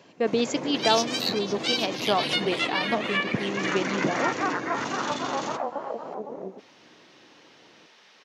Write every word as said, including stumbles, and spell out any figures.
You're basically down to looking at jobs which are not going to pay really well.